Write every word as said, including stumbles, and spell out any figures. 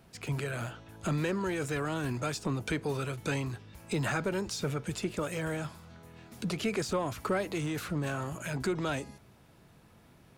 can get a, a memory of their own based on the people that have been inhabitants of a particular area. But to kick us off, great to hear from our, our good mate,